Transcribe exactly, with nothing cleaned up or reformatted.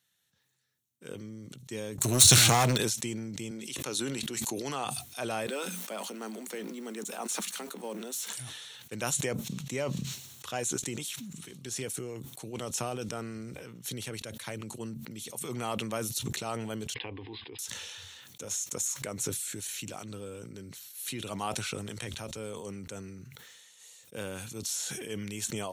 der größte Schaden ist, den, den ich persönlich durch Corona erleide, weil auch in meinem Umfeld niemand jetzt ernsthaft krank geworden ist. Ja. Wenn das der, der Preis ist, den ich bisher für Corona zahle, dann äh, finde ich, habe ich da keinen Grund, mich auf irgendeine Art und Weise zu beklagen, weil mir total bewusst ist, dass das Ganze für viele andere einen viel dramatischeren Impact hatte und dann äh, wird es im nächsten Jahr